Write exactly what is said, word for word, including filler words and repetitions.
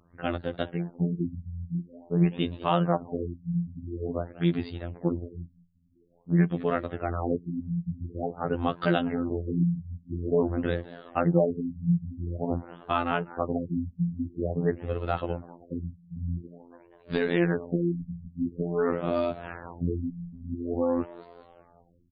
காலகட்டத்தை வீட்டின் பாதுகாப்பு பிபிசியிடம் விழிப்பு போராட்டத்துக்கான அது மக்கள் அங்கே என்று அதிகாரிகள் ஆனால் வெற்றி வருவதாகவும்